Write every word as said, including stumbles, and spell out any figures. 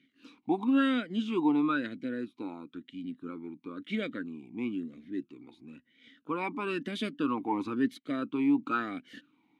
僕がにじゅうごねんまえ働いてた時に比べると明らかにメニューが増えてますね。これはやっぱり他社とのこの差別化というか、